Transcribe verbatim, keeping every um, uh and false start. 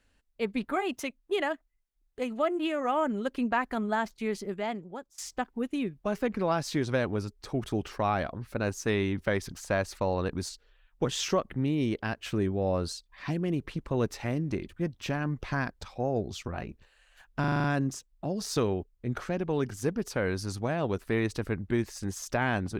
it'd be great to, you know, like one year on, looking back on last year's event, what stuck with you? Well, I think last year's event was a total triumph, and I'd say very successful. And it was, what struck me actually was how many people attended. We had jam-packed halls, right? And also incredible exhibitors as well, with various different booths and stands, which